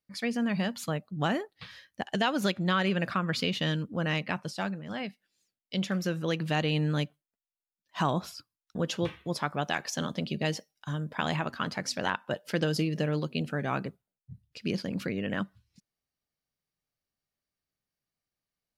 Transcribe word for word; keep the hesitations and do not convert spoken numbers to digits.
x-rays on their hips. Like what? Th- that was like not even a conversation when I got this dog in my life in terms of like vetting like health, which we'll, we'll talk about that because I don't think you guys um, probably have a context for that. But for those of you that are looking for a dog, it could be a thing for you to know.